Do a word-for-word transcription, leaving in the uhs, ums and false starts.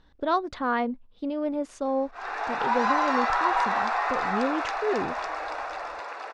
But all the time, he knew in his soul that it was not only possible, but really true.